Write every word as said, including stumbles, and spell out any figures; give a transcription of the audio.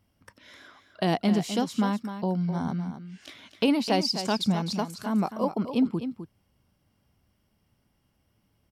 uh, enthousiast uh, maakt om um, um, enerzijds er straks mee aan de slag te gaan, maar ook om input